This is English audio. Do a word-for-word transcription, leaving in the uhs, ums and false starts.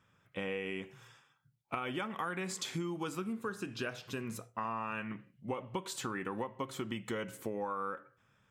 a, a young artist who was looking for suggestions on what books to read or what books would be good for